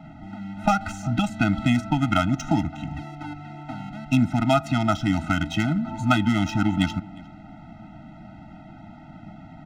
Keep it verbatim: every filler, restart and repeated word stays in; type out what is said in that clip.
Faks dostępny jest po wybraniu czwórki. Informacje o naszej ofercie znajdują się również